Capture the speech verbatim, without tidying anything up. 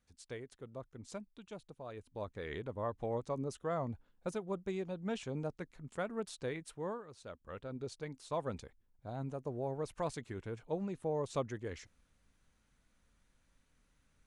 The United States could not consent to justify its blockade of our ports on this ground, as it would be an admission that the Confederate States were a separate and distinct sovereignty, and that the war was prosecuted only for subjugation.